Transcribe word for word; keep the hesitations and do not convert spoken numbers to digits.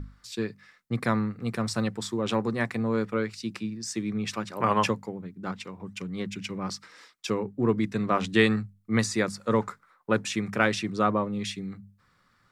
ste nikam, nikam sa neposúvaš, alebo nejaké nové projektíky si vymýšľať, alebo ano. čokoľvek, dáčo, čo, niečo, čo vás, čo urobí ten váš deň, mesiac, rok lepším, krajším, zábavnejším.